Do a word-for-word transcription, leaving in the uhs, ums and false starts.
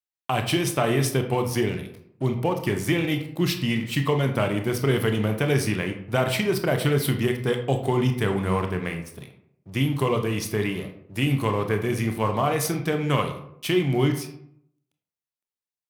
Acesta este Pod Zilnic, un podcast zilnic cu știri și comentarii despre evenimentele zilei, dar și despre acele subiecte ocolite uneori de mainstream. Dincolo de isterie, dincolo de dezinformare, suntem noi, cei mulți